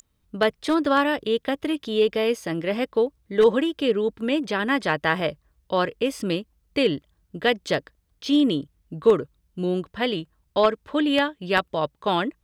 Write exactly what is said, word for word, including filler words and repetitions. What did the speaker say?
बच्चों द्वारा एकत्र किए गए संग्रह को लोहड़ी के रूप में जाना जाता है और इसमें तिल, गज्जक, चीनी, गुड़, मूंगफली और फुलिया या पॉपकॉर्न